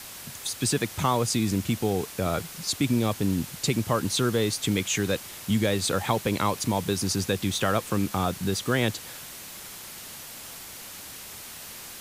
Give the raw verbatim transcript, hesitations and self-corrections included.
specific policies and people uh, speaking up and taking part in surveys to make sure that you guys are helping out small businesses that do start up from uh, this grant.